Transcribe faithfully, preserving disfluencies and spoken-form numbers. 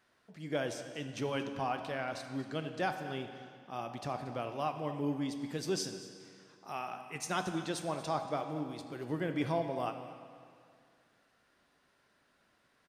Hope you guys enjoyed the podcast. We're going to definitely uh, be talking about a lot more movies because, listen, uh, it's not that we just want to talk about movies, but if we're going to be home a lot,